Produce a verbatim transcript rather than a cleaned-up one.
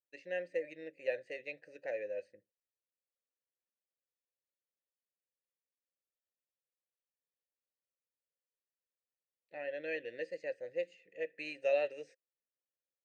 Arkadaşını hem sevgilini, yani sevdiğin kızı kaybedersin. Aynen öyle. Ne seçersen seç hep bir zararlı